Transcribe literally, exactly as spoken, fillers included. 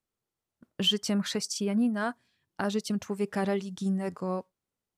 życiem chrześcijanina, a życiem człowieka religijnego,